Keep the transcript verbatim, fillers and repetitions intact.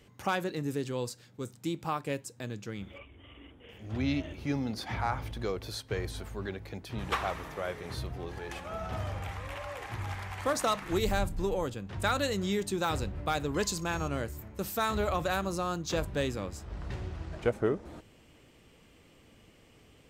Private individuals with deep pockets and a dream. We humans have to go to space if we're going to continue to have a thriving civilization. First up, we have Blue Origin. Founded in year two thousand by the richest man on Earth, the founder of Amazon, Jeff Bezos. Jeff who?